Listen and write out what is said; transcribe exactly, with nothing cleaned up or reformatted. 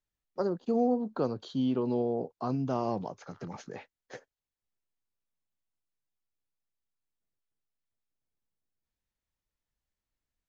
まあでも基本は僕はあの黄色のアンダーアーマー使ってますね。